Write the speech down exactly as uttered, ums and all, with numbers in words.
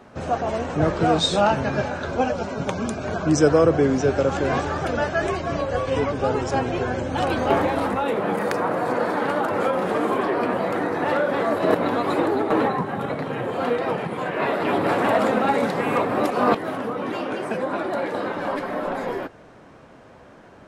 اینا کدش ویزه دار و به ویزه طرفه